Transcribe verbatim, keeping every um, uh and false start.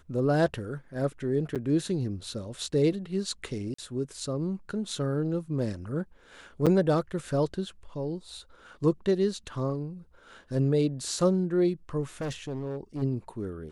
The latter, after introducing himself, stated his case with some concern of manner, when the doctor felt his pulse, looked at his tongue, and made sundry professional inquiries.